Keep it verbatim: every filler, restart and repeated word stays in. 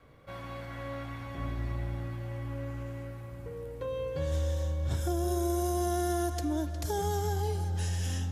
עד מתי